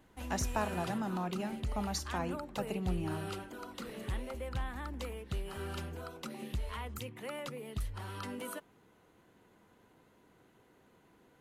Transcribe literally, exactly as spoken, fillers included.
Es parla de memòria com a espai patrimonial.